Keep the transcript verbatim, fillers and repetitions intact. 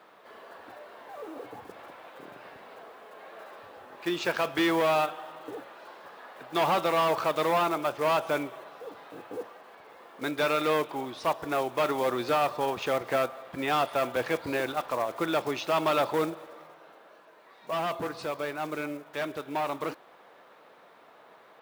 كيشة خبيوة اتنو هضرة وخضروانة مثواتا من درلوك وصفنا وبرور وزاخو وشركات بنياتا بخفنة الأقرع كل أخو إشلام الأخون باها برسة بين أمر قيمة دمار برخ